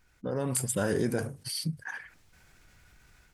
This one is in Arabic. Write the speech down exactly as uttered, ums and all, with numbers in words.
لا لا، انت صحيح ايه ده؟